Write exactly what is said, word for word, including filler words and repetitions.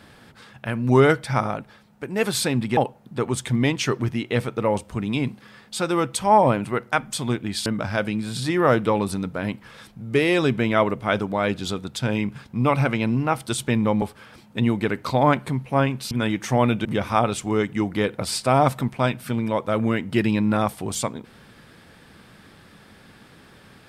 and worked hard, but never seemed to get out that was commensurate with the effort that I was putting in. So there were times where it absolutely remember having zero dollars in the bank, barely being able to pay the wages of the team, not having enough to spend on, and you'll get a client complaint. Even though you're trying to do your hardest work, you'll get a staff complaint feeling like they weren't getting enough or something.